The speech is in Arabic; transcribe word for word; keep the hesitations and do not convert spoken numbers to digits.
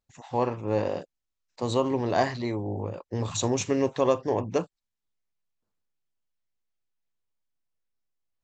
في حوار آه، تظلم الأهلي و- وما خصموش منه الثلاث نقط ده.